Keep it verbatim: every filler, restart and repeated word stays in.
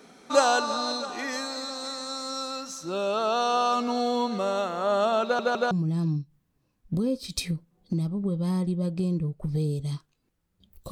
Omulamu bwe kityo nabo bwe baali bagenda okubeera.